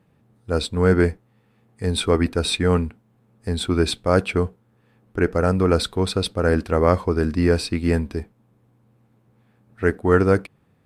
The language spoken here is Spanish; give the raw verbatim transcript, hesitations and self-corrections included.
Las nueve, en su habitación, en su despacho, preparando las cosas para el trabajo del día siguiente. Recuerda